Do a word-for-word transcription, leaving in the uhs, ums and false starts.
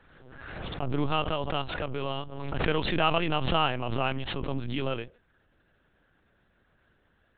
A druhá ta otázka byla, na kterou si dávali navzájem a vzájemně se o tom sdíleli.